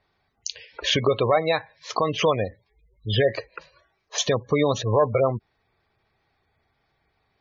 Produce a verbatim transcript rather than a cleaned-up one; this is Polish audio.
Przygotowania skończone, rzekł, wstępując w obręb